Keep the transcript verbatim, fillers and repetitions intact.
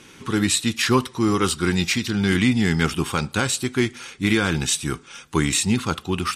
провести четкую разграничительную линию между фантастикой и реальностью, пояснив, откуда что